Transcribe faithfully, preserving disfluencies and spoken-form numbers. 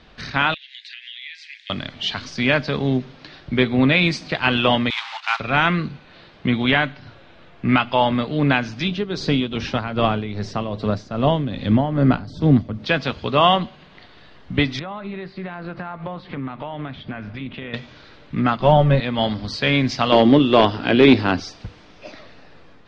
خلق متمایز میکنه. شخصیت او به گونه‌ای است که علامه مکرم میگوید مقام او نزدیک به سید الشهدا علیه السلام، امام معصوم حجت خدا. به جایی رسیده حضرت عباس که مقامش نزدیک مقام امام حسین سلام الله علیه است.